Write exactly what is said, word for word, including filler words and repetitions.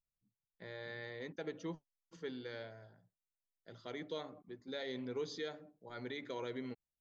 آه، انت بتشوف في ال- الخريطة، بتلاقي ان روسيا وامريكا قريبين من